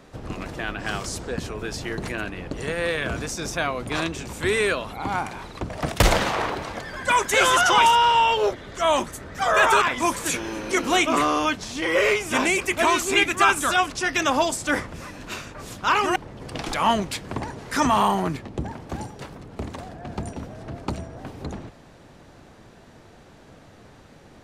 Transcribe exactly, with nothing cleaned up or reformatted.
On account of how special this here gun is. Yeah, this is how a gun should feel. Ah. Oh, Jesus Christ! Oh! Oh! That's a... You're bleeding! Oh, Jesus! You need to go see the doctor! Myself checking the holster! I don't... Don't! Come on!